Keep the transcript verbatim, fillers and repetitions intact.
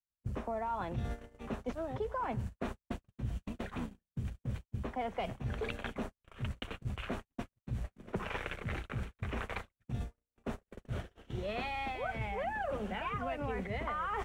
pour it all in. Just right. Keep going. Okay, that's good. Yeah. Woo-hoo! That, that was working good. Awesome.